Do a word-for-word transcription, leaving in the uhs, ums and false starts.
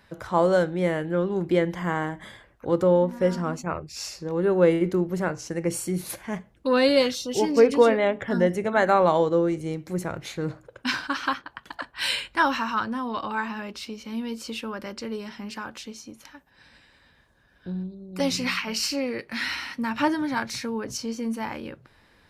烤冷面那种路边摊，我都非常啊，想吃，我就唯独不想吃那个西餐。我也是，我甚至就是回国连肯德嗯。基跟麦当劳我都已经不想吃了。哈哈哈，但我还好，那我偶尔还会吃一些，因为其实我在这里也很少吃西餐，但是嗯，还是，哪怕这么少吃，我其实现在也